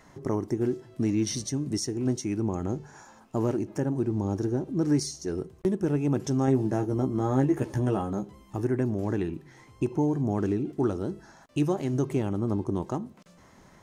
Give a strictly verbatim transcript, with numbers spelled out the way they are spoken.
പ്രവൃത്തികൾ നിരീക്ഷിച്ചും വിശകലനം ചെയ്തുമാണ് അവർ ഇത്തരം ഒരു മാതൃക നിർദ്ദേശിച്ചത്. ഇതിനു പിറകെ മറ്റൊന്നായി ഉണ്ടാകുന്ന നാല് ഘട്ടങ്ങളാണ് അവരുടെ മോഡലിൽ ഇപ്പോർ മോഡലിൽ ഉള്ളത്. ഇവ എന്തൊക്കെയാണെന്ന് നമുക്ക് നോക്കാം.